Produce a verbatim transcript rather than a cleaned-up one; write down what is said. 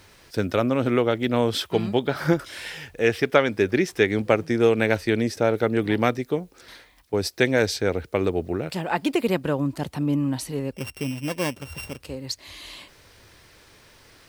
Centrándonos en lo que aquí nos convoca, uh-huh. es ciertamente triste que un partido negacionista del cambio climático pues tenga ese respaldo popular. Claro, aquí te quería preguntar también una serie de cuestiones, ¿no? Como profesor que eres.